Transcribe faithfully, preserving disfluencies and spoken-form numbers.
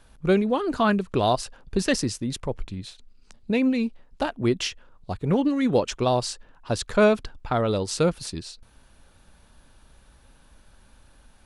But only one kind of glass possesses these properties, namely that which, like an ordinary watch glass, has curved parallel surfaces.